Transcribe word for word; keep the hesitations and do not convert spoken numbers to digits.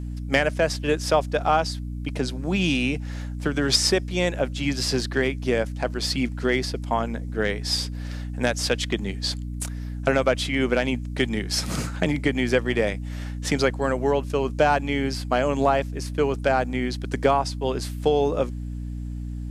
manifested itself to us because we, through the recipient of Jesus' great gift, have received grace upon grace. And that's such good news. I don't know about you, but I need good news. I need good news every day. It seems like we're in a world filled with bad news. My own life is filled with bad news, but the gospel is full of